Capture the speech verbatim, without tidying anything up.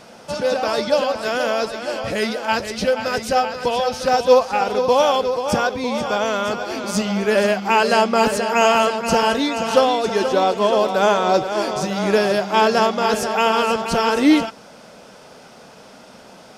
به بیان از هیئت که مطب باشد و ارباب طبیبند، زیر علمت امترین جای جهان است، زیر علمت امترین